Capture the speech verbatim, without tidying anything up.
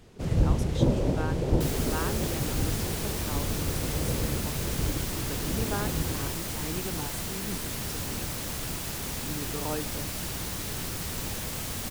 ausgeschrieben waren, waren wir einander so vertraut, dass wir auch das Gegenüber inne war, den Abend einigermaßen in den Hintern zu bringen. Mir grollte.